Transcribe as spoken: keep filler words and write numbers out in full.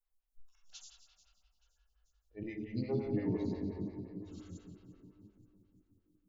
Регина Плюс.